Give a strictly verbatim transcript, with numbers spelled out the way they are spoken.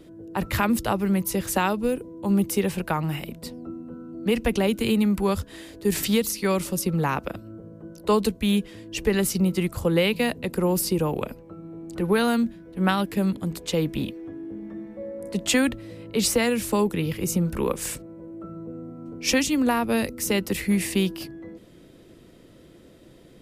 Er kämpft aber mit sich selber und mit seiner Vergangenheit. Wir begleiten ihn im Buch durch vierzig Jahre von seinem Leben. Hier dabei spielen seine drei Kollegen eine grosse Rolle. Der Willem, der Malcolm und der J B. Der Jude ist sehr erfolgreich in seinem Beruf. Sonst im Leben sieht er häufig